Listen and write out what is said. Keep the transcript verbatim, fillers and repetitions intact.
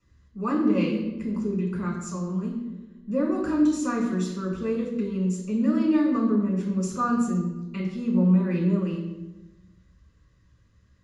"One day," concluded Kraft solemnly, "there will come to Cypher's for a plate of beans a millionaire lumberman from Wisconsin, and he will marry Milly."